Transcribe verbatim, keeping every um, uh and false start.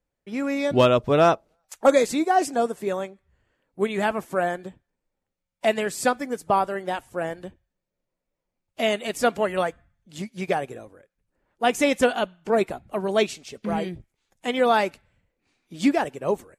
You, Ian? What up, what up? Okay, so you guys know the feeling when you have a friend and there's something that's bothering that friend, and at some point you're like, you, you got to get over it. Like, say it's a, a breakup, a relationship, right? Mm-hmm. And you're like, you got to get over it.